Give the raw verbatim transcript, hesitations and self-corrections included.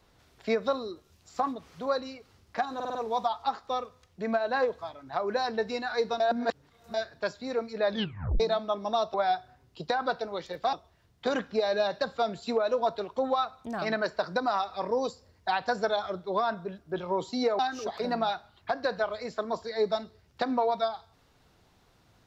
في ظل صمت دولي كان الوضع أخطر بما لا يقارن. هؤلاء الذين أيضا تم تسفيرهم إلى ليبيا من المناطق وكتابة وشفاء، تركيا لا تفهم سوى لغة القوة. نعم. حينما استخدمها الروس اعتذر أردوغان بالروسية، وحينما هدد الرئيس المصري أيضا تم وضع